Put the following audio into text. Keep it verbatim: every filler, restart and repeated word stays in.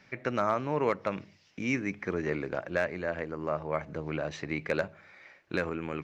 ഇട്ട് നാനൂറ് വട്ടം ഈ ദിക്ർ ചൊല്ലുക. ലാ ഇലാഹ ഇല്ലല്ലാഹു വഹ്ദഹു ലാ ശരീക ലഹു ലഹുൽ മുൽക്ക്